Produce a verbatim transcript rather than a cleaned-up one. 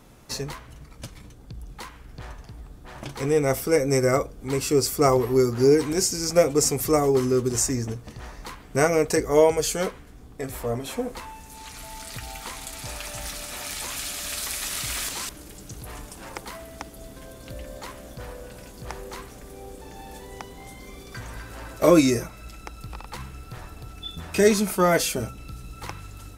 And then I flatten it out, make sure it's floured real good. And this is just nothing but some flour with a little bit of seasoning. Now I'm going to take all my shrimp and fry my shrimp. Oh yeah, Cajun fried shrimp.